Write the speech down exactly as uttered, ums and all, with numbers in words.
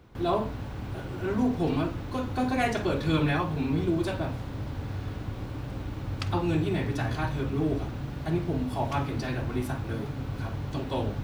แล้วลูกผมก็ก็ใกล้จะเปิดเทอมแล้วผมไม่รู้จะแบบเอาเงินที่ไหนไปจ่ายค่าเทอมลูกอ่ะอันนี้ผมขอความเห็นใจจากบริษัทเลยครับตรงๆ